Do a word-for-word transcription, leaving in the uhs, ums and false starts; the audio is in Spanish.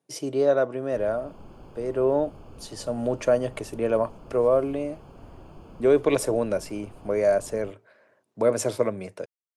Sí iría a la primera, pero si son muchos años, que sería lo más probable, yo voy por la segunda, sí. Voy a hacer, voy a pensar solo en mí esta vez.